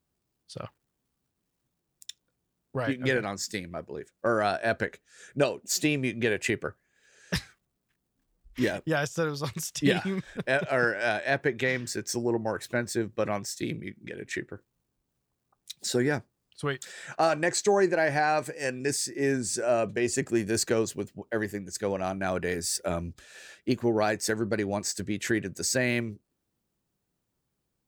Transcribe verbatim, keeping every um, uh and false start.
So, right, you can okay. get it on Steam, I believe, or uh, Epic. No, Steam, you can get it cheaper. Yeah, yeah, I said it was on Steam. Yeah, or uh, Epic Games, it's a little more expensive, but on Steam, you can get it cheaper. So yeah. Sweet. Uh, next story that I have, and this is uh, basically this goes with everything that's going on nowadays. Um, equal rights. Everybody wants to be treated the same.